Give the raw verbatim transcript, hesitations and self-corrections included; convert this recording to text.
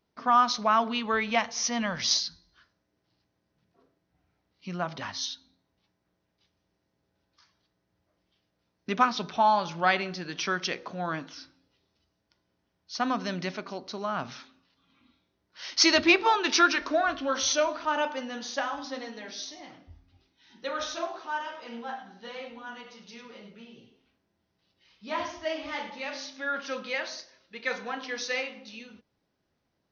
cross while we were yet sinners. He loved us. The Apostle Paul is writing to the church at Corinth, some of them difficult to love. See, the people in the church at Corinth were so caught up in themselves and in their sin. They were so caught up in what they wanted to do and be. Yes, they had gifts, spiritual gifts, because once you're saved, you